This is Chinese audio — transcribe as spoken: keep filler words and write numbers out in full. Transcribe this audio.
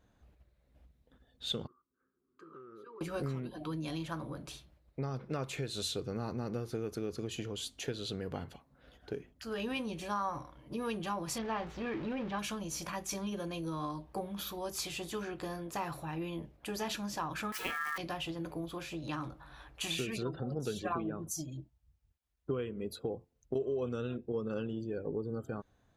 是吗？对，所以我就会考虑嗯，很多年龄上的问题。那那确实是的，那那那这个这个这个需求是确实是没有办法，对。对，因为你知道，因为你知道我现在就是因为你知道生理期它经历的那个宫缩，其实就是跟在怀孕就是在生小生那段时间的宫缩是一样的，只是只是疼痛等级不一样。对，没错，我我能我能理解，我真的非常。